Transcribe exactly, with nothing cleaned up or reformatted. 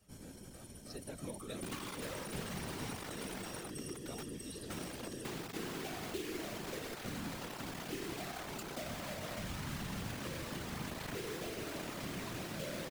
Cet accord permet de faire le district.